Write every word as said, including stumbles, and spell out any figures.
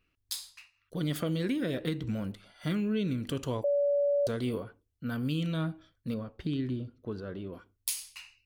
Kwenye familia ya Edmond, Henry ni mtoto wa kuzaliwa na Mina ni wa pili kuzaliwa.